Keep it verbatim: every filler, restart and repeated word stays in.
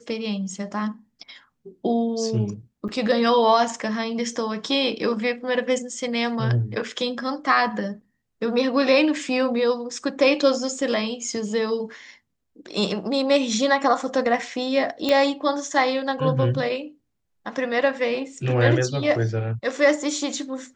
experiência, tá? O, Sim. o que ganhou o Oscar, Ainda Estou Aqui, eu vi a primeira vez no cinema, Uhum. eu fiquei encantada. Eu mergulhei no filme, eu escutei todos os silêncios, eu e- me imergi naquela fotografia. E aí, quando saiu na Uhum. Globoplay, a primeira vez, Não é a primeiro mesma dia, coisa, né? eu fui assistir, tipo,